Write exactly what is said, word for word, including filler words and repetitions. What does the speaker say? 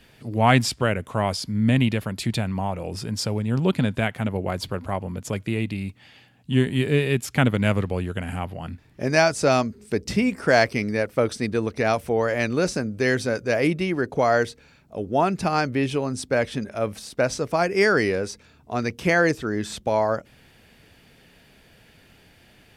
widespread across many different two ten models. And so when you're looking at that kind of a widespread problem, it's like the A D, you're, it's kind of inevitable you're going to have one. And that's um, fatigue cracking that folks need to look out for. And listen, there's a, the A D requires a one-time visual inspection of specified areas on the carry-through spar.